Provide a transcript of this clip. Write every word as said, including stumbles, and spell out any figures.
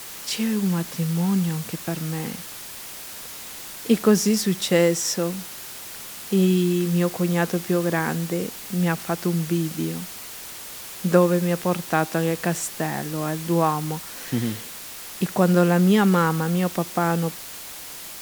c'è un matrimonio anche per me. E così è successo. E mio cognato più grande mi ha fatto un video dove mi ha portato al castello, al Duomo. Mm-hmm. E quando la mia mamma e mio papà hanno